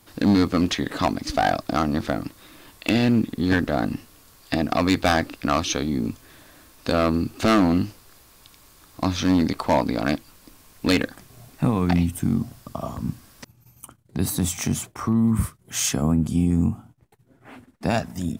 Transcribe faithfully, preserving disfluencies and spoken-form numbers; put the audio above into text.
then move them to your comics file on your phone, and you're done. And I'll be back and I'll show you the um, phone. I'll show you the quality on it later. Hello YouTube. Um, this is just proof showing you that the